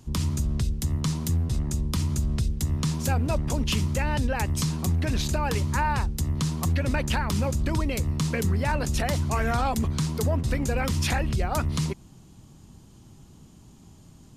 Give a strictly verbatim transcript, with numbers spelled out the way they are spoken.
So I'm not punching down, lads. I'm gonna style it out. I'm gonna make out I'm not doing it, but in reality, I am. The one thing they don't tell ya